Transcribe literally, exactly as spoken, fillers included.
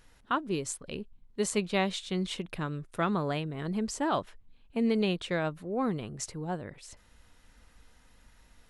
Obviously, the suggestion should come from a layman himself, in the nature of warnings to others.